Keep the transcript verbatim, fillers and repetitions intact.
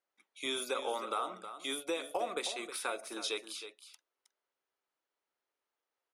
yüzde ondan yüzde on beşe yükseltilecek.